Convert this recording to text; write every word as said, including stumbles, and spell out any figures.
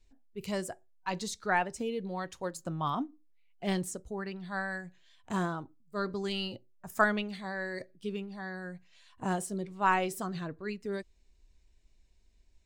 because I just gravitated more towards the mom and supporting her, um, verbally affirming her, giving her uh, some advice on how to breathe through it.